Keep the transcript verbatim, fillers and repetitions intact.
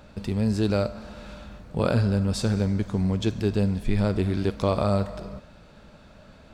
منزلا، وأهلا وسهلا بكم مجددا في هذه اللقاءات